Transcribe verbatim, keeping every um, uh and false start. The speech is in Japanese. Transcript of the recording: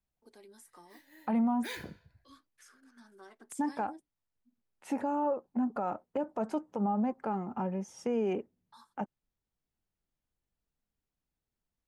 ことありますか？あります。あ、そうなんだ。やっぱなんか違います。違う、なんかやっぱちょっと豆感あるし、あ、あ、